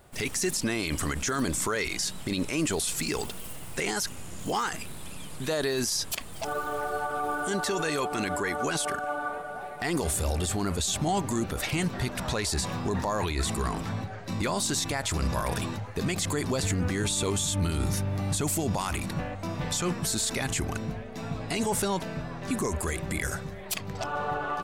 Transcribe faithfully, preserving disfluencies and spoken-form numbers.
takes its name from a German phrase meaning angel's field. They ask why. That is, until they open a Great Western. Anglefeld is one of a small group of hand-picked places where barley is grown. The all-Saskatchewan barley that makes Great Western beer so smooth, so full-bodied, so Saskatchewan. Anglefeld, you grow great beer.